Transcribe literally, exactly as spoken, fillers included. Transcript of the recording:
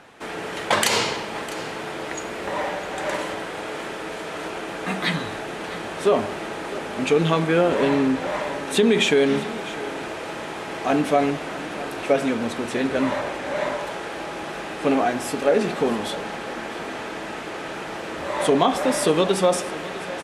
So, und schon haben wir einen ziemlich schönen Anfang, ich weiß nicht, ob man es gut sehen kann, von einem eins zu dreißig Konus. So machst du es, so wird es was.